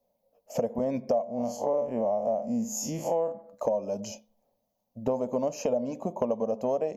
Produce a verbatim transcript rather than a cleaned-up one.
Frequenta una scuola privata, il Seaford College, dove conosce l'amico e collaboratore